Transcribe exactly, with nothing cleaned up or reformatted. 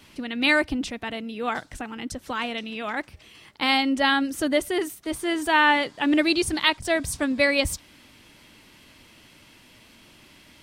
do an American trip out of New York because I wanted to fly out of New York. And um, so this is, this is uh, I'm going to read you some excerpts from various